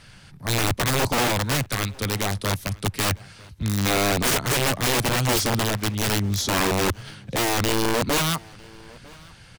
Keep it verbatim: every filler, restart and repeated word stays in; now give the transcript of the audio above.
Allora, parlando con loro non è tanto legato al fatto che mh, alla grande solo dell'avvenire in un solo, eh, ma